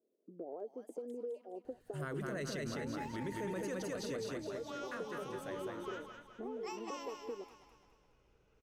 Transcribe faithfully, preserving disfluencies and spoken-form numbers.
บอกว่าซิสเต็มวิดีโอออฟฟิศมหาวิทยาลัยเชียงใหม่หรือไม่เคยมาเที่ยวจังหวัดเชียงใหม่อ้าวจะสงสัยใส่มันไม่ได้ติดหรอก